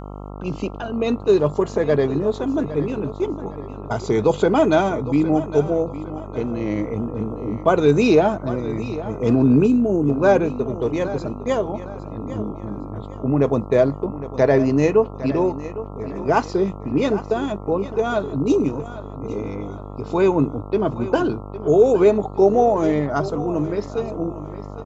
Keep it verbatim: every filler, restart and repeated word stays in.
principalmente de la Fuerza de Carabineros, se han mantenido en el tiempo. Hace dos semanas vimos como en, en, en un par de días, eh, en un mismo lugar territorial de Santiago, en, en, comuna Puente Alto, Carabineros tiró eh, gases, pimienta contra niños, eh, que fue un, un tema brutal. O vemos como eh, hace algunos meses un,